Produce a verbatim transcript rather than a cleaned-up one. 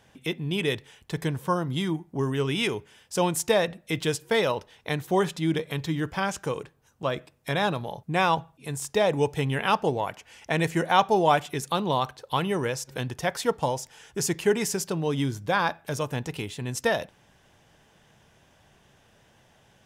it needed to confirm you were really you. So instead, it just failed and forced you to enter your passcode, like an animal. Now, instead, we'll ping your Apple Watch. And if your Apple Watch is unlocked on your wrist and detects your pulse, the security system will use that as authentication instead.